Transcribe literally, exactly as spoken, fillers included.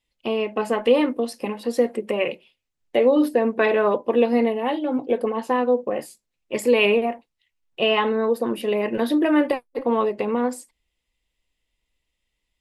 eh, pasatiempos que no sé si a ti te, te gusten, pero por lo general lo, lo que más hago pues es leer. Eh, a mí me gusta mucho leer, no simplemente como de temas